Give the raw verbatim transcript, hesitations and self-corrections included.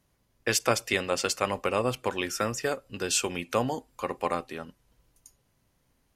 Estas tiendas están operadas por licencia de Sumitomo Corporation.